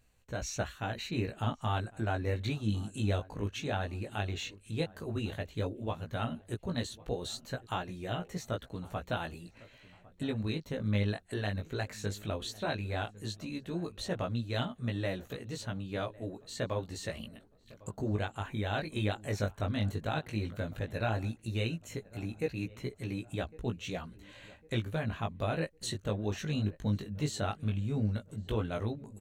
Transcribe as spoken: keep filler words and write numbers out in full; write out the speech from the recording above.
tas-saħħa xierqa qal l-allerġiji hija kruċjali għaliex jekk wieħed jew waħda ikun espost għalija tista' tkun fatali. L-imwiet mill-anaphylaxis fl-Awstralja żdiedu b'sebgħmija mill-elf disgħamija seba' u disgħin. Kura aħjar hija eżattament dak li l-Gvern Federali jgħid li jrid li jappoġġja. Il-Gvern ħabbar sitta u għoxrin punt disa' miljun dollaru